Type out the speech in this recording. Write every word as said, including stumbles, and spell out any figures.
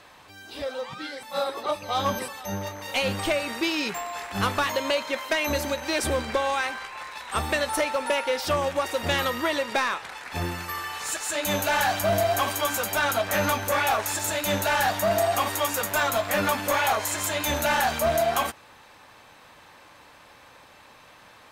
A K B, I'm about to make you famous with this one, boy. I'm finna take them back and show them what Savannah really about. Singing live, I'm from Savannah and I'm proud. Singing live, I'm from Savannah and I'm proud. Singing live, I'm